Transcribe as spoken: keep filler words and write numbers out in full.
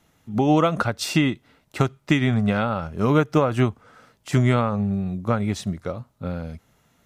뭐랑 같이 곁들이느냐. 이게 또 아주 중요한 거 아니겠습니까? 예.